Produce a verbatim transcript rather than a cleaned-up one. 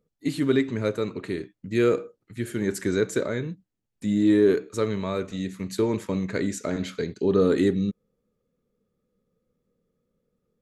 ich überlege mir halt dann, okay, wir, wir führen jetzt Gesetze ein, die, sagen wir mal, die Funktion von K Is einschränkt oder eben